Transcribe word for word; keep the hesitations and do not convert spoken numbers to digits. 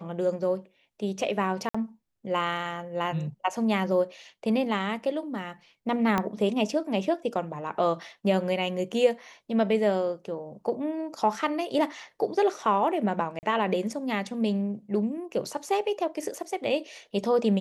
là đường rồi, thì chạy vào trong là là Ừm. là xong nhà rồi. Thế nên là cái lúc mà năm nào cũng thế, ngày trước ngày trước thì còn bảo là, ờ, nhờ người này người kia, nhưng mà bây giờ, kiểu, cũng khó khăn ấy, ý là cũng rất là khó để mà bảo người ta là đến xông nhà cho mình đúng, kiểu, sắp xếp ấy, theo cái sự sắp xếp đấy ấy. Thì thôi thì mình